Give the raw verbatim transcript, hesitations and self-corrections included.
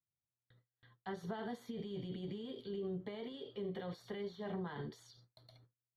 Es va decidir dividir l'imperi entre els tres germans.